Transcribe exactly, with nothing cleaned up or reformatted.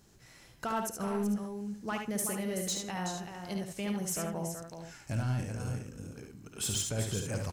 God's own likeness and image uh, in the family circle. And I, uh, suspect that at the